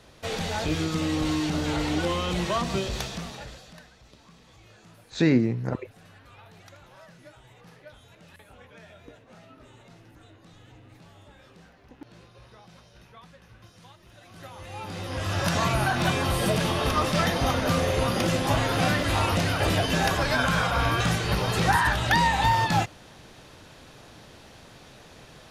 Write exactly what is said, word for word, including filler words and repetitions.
two, one, bump it. Sì,